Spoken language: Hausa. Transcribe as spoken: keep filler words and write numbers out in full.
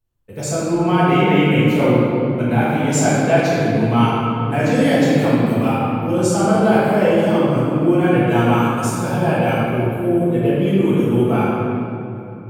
Da ƙasar noma da yanayi mai kyau wanda hakan ya sa ta dace da noma. Najeriya ce kan gaba wurin samar da kayayyakin amfanin gona da dama da suka haɗa da koko da dabino da roba.